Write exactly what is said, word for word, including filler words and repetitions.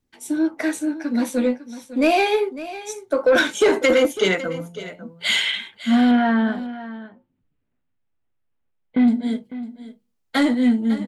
そうか、そうか。まあ、それが、ねえ、ねえ、ところによってですけれどもね。はい。うんうんうんうん。うんうんうん